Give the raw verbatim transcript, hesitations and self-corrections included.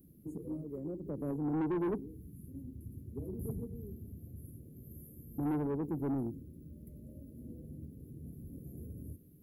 गए ना तो पता है कि मम्मी को बोलो मम्मी को बोलो तुझे नहीं